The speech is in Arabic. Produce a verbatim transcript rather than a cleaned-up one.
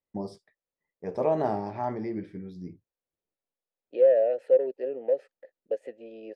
ماسك. يا ترى أنا هاعمل إيه بالفلوس دي؟ ياه! ثروة إيلون ماسك! بس دي